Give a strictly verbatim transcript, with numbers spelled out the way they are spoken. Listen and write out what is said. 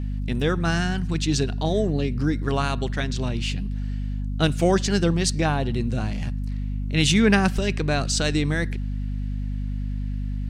in their mind, which is an only Greek reliable translation. Unfortunately, they're misguided in that. And as you and I think about, say, the American